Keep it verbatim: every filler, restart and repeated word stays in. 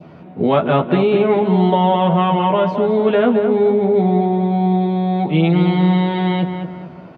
وأطيعوا الله ورسوله إن